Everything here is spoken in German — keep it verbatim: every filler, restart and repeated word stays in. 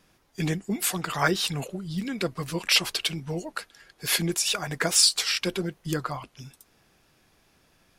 In den umfangreichen Ruinen der bewirtschafteten Burg befindet sich eine Gaststätte mit Biergarten.